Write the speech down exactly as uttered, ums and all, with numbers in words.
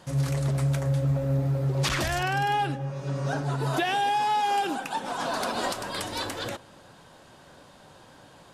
Dad! Dad!